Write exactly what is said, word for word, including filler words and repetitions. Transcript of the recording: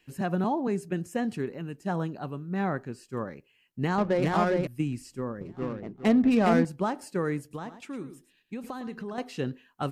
haven't always been centered in the telling of America's story. Now they now are they, the story. story. And N P R's Black Stories, Black Truths, you'll find a collection of